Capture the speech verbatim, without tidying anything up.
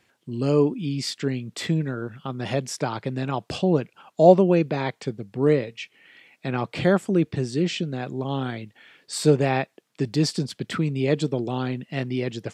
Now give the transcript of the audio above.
low E string tuner on the headstock, and then I'll pull it all the way back to the bridge, and I'll carefully position that line so that the distance between the edge of the line and the edge of the